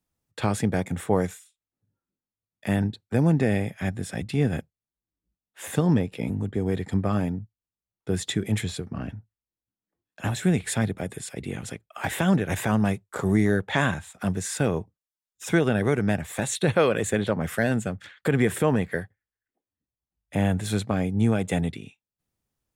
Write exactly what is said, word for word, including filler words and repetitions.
tossing back and forth. And then one day I had this idea that filmmaking would be a way to combine those two interests of mine. And I was really excited by this idea. I was like, I found it. I found my career path. I was so thrilled. And I wrote a manifesto and I sent it to all my friends. I'm going to be a filmmaker. And this was my new identity.